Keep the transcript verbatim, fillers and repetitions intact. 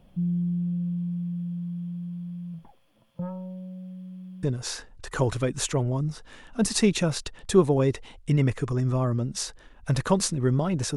In us to cultivate the strong ones, and to teach us to avoid inimical environments, and to constantly remind us